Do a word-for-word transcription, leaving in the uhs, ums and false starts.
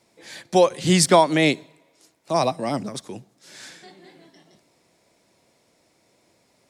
But he's got me. Oh, that rhymed. That was cool.